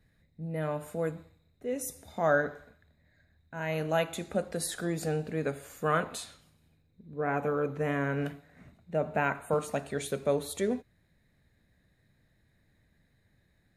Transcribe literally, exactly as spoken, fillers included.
Now for this part, I like to put the screws in through the front rather than the back first like you're supposed to.